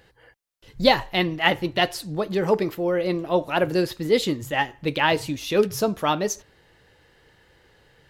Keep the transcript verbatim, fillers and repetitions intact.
Yeah, and I think that's what you're hoping for in a lot of those positions, that the guys who showed some promise